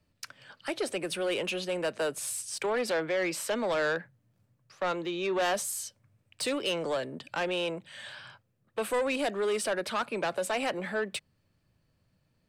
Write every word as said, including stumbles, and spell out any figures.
I just think it's really interesting that the stories are very similar from the U S to England. I mean, before we had really started talking about this, I hadn't heard